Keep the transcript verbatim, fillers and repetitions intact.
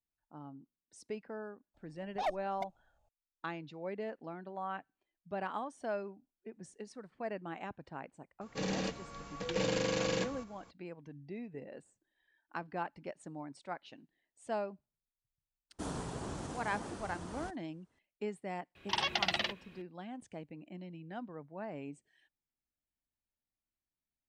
um, speaker, presented it well. I enjoyed it, learned a lot, but I also, it was it sort of whetted my appetite. It's like, okay, that's just the beginning. If I really want to be able to do this, I've got to get some more instruction. So what I what I'm learning is that it's possible to do landscaping in any number of ways.